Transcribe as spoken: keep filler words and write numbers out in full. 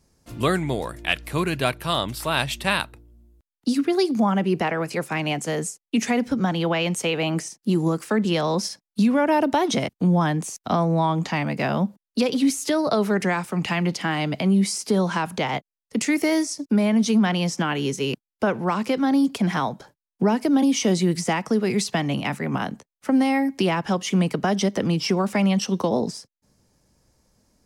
Learn more at coda.com slash tap. You really want to be better with your finances. You try to put money away in savings. You look for deals. You wrote out a budget once a long time ago. Yet you still overdraft from time to time and you still have debt. The truth is, managing money is not easy, but Rocket Money can help. Rocket Money shows you exactly what you're spending every month. From there, the app helps you make a budget that meets your financial goals.